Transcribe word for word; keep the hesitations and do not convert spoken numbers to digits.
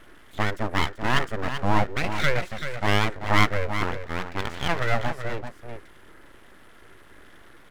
Trying to watch on to record. Make sure you subscribe.